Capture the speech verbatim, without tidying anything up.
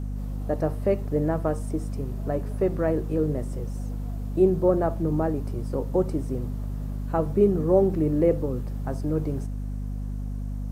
that affect the nervous system, like febrile illnesses, inborn abnormalities, or autism, have been wrongly labeled as nodding